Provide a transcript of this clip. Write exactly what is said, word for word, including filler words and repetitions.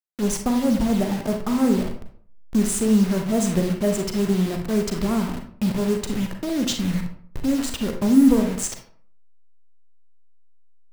was followed by that of Arya, who, seeing her husband hesitating and afraid to die, in order to encourage him, pierced her own breast.